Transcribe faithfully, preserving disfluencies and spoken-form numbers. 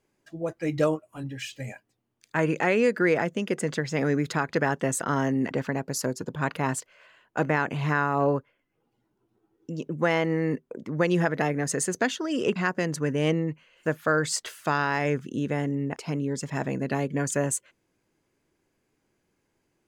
to what they don't understand. I, I agree. I think it's interesting. I mean, we've talked about this on different episodes of the podcast about how when when you have a diagnosis, especially it happens within the first five, even ten years of having the diagnosis,